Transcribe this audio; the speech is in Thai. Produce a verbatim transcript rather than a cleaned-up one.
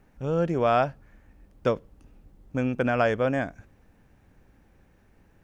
เออดิวะแต่มึงเป็นอะไรเปล่าเนี่ย